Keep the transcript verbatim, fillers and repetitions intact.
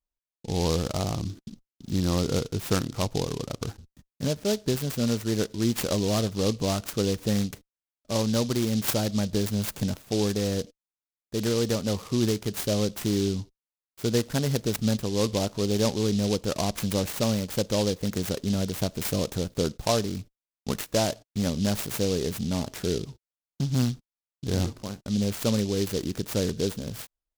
or um, you know, a, a certain couple or whatever. And I feel like business owners reach, reach a lot of roadblocks where they think, oh, nobody inside my business can afford it. They really don't know who they could sell it to. So they've kind of hit this mental roadblock where they don't really know what their options are selling, except all they think is that, you know, I just have to sell it to a third party, which that, you know, necessarily is not true. Mm-hmm. Yeah. Good point. I mean, there's so many ways that you could sell your business.